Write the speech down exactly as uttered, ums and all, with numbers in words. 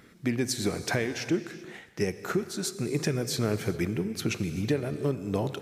bildet sie so ein Teilstück der kürzesten internationalen Verbindung zwischen den Niederlanden und Nord-